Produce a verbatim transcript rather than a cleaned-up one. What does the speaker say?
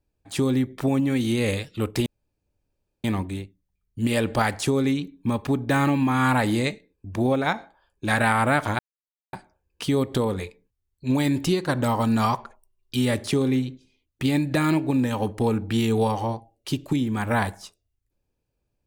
Acholi pwonyo iye lutinogi. Myel pa acholi ma pud dano mara iye bwola, lararaka ki otole. Ngwen tye ka doko nok i acholi pien dano guneko pol bye woko ki kwi marac.